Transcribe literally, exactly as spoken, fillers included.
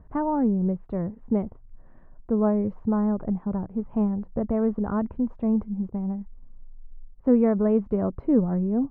"How are you, Mister Smith?" The lawyer smiled and held out his hand, but there was an odd constraint in his manner. "So you're a Blaisdell too, are you?"